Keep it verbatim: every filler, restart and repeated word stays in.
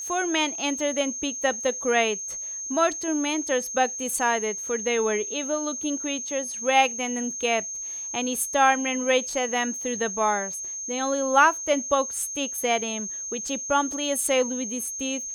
Four men entered and picked up the crate. More tormentors, Buck decided, for they were evil-looking creatures, ragged and unkempt, and he stormed and raged at them through the bars. They only laughed and poked sticks at him, which he promptly assailed with his teeth